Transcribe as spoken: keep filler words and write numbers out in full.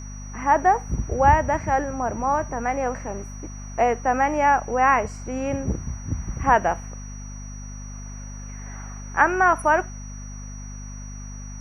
هدف ودخل مرماه تمانية وخمسين آه تمانية وعشرين هدف. اما فرق